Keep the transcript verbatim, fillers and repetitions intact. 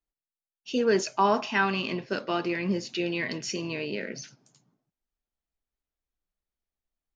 He was All-County in football during his junior and senior years.